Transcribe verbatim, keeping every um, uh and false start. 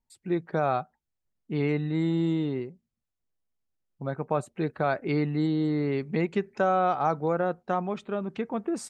explicar? Ele, como é que eu posso explicar? Ele meio que tá agora tá mostrando o que aconteceu.